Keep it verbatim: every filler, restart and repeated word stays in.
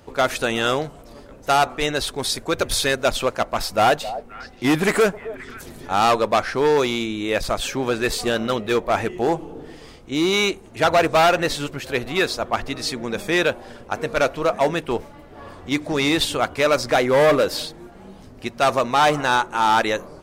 O Castanhão está apenas com cinquenta por cento da sua capacidade hídrica. A água baixou e essas chuvas desse ano não deu para repor. E Jaguaribara, nesses últimos três dias, a partir de segunda-feira, a temperatura aumentou. E com isso, aquelas gaiolas que estavam mais na área